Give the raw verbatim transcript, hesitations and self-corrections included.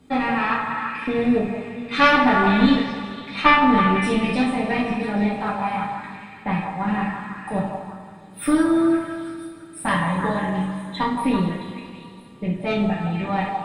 นะคะคือถ้าแบบนี้ถ้าเหมือนจริงเจ้าไซแว่นที่เราเล่นตอนแรกแต่ว่ากดฟื้นสายบนช่องสี่เป็นเส้นแบบนี้ด้วย